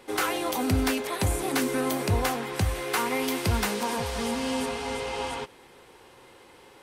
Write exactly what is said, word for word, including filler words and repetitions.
Are you only passing through, or are you gonna love me?